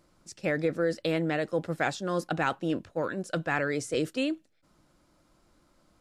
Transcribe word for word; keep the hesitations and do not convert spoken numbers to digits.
caregivers and medical professionals about the importance of battery safety.